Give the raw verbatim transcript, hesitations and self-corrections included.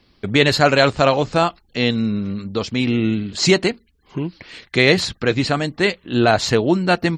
Vienes al Real Zaragoza en dos mil siete, ¿Mm? que es precisamente la segunda temporada